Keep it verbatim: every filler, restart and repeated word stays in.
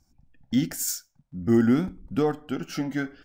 x bölü dörttür. Çünkü